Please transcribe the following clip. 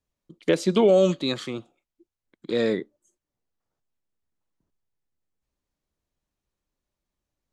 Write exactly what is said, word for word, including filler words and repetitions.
Tivesse sido ontem, assim. É,